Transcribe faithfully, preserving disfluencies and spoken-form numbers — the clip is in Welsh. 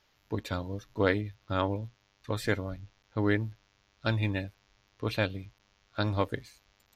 Bwytäwr, Gweu, Mawl, Rhoshirwaun, Hywyn, Anhunedd, Pwllheli, Anghofus